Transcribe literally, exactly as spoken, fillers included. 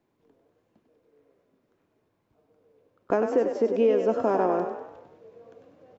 концерт сергея захарова